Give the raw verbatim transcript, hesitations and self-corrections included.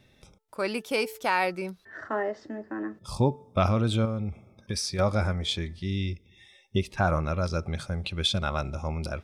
کلی کیف کردیم. خواهش میکنم. خب بهار جان، به سیاق همیشگی یک ترانه رو ازت میخوایم که به شنونده هامون در